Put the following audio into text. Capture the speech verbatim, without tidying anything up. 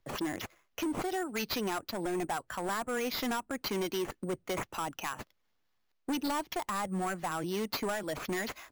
Listeners, consider reaching out to learn about collaboration opportunities with this podcast. We'd love to add more value to our listeners